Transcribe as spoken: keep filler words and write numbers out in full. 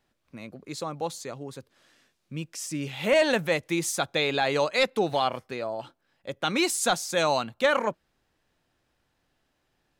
niin kuin isoin bossi ja huusi, että miksi helvetissä teillä ei ole etuvartioa? Että missä se on? Kerro.